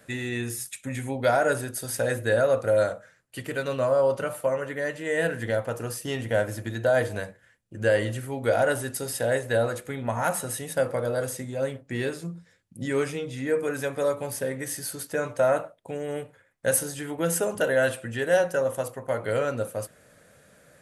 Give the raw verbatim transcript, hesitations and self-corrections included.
fiz, tipo, divulgar as redes sociais dela pra. Porque, querendo ou não, é outra forma de ganhar dinheiro, de ganhar patrocínio, de ganhar visibilidade, né? E daí divulgar as redes sociais dela, tipo, em massa, assim, sabe? Pra galera seguir ela em peso. E hoje em dia, por exemplo, ela consegue se sustentar com essas divulgação, tá ligado? Tipo, direto, ela faz propaganda, faz.